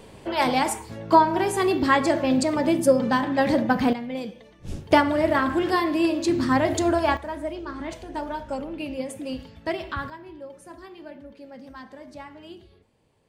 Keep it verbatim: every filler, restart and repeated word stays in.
मिळाल्यास काँग्रेस आणि भाजप यांच्यामध्ये जोरदार लढत बघायला मिळेल। त्यामुळे राहुल गांधी यांची भारत जोडो यात्रा जरी महाराष्ट्र दौरा करून गेली असली तरी आगामी लोकसभा निवडणुकीमध्ये मात्र ज्यावेळी